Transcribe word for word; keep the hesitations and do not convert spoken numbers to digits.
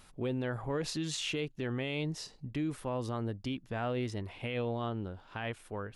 When their horses shake their manes, dew falls on the deep valleys and hail on the high forests.